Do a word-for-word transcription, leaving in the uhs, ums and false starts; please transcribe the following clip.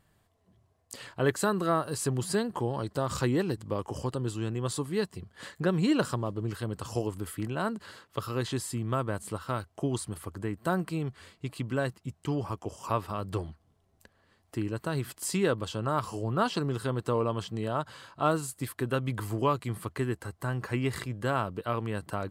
אלכסנדרה סמוסנקו הייתה חיילת בכוחות המזוינים הסובייטים. גם היא לחמה במלחמת החורף בפינלנד, ואחרי שסיימה בהצלחה קורס מפקדי טנקים, היא קיבלה את עיטור הכוכב האדום. תהילתה הפציעה בשנה האחרונה של מלחמת העולם השנייה, אז תפקדה בגבורה כמפקדת הטנק היחידה בארמיית